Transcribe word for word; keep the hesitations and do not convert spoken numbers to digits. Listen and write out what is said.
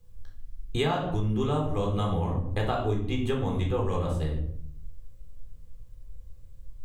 ইয়াত গুণ্ডোলাভ হ্ৰদ নামৰ এটা ঐতিহ্যমণ্ডিত হ্ৰদ আছে।